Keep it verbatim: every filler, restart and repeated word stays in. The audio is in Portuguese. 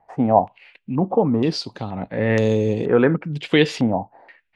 Sim, ó. No começo, cara, é, eu lembro que tipo, foi assim, ó.